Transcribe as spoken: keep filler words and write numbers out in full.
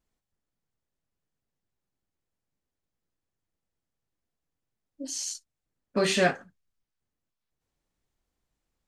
不是，